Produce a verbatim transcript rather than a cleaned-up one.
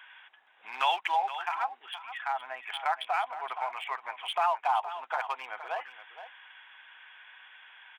noodloop gaan. Dus die gaan in één keer strak staan. Er worden gewoon een soort van staalkabels en dan kan je gewoon niet meer bewegen.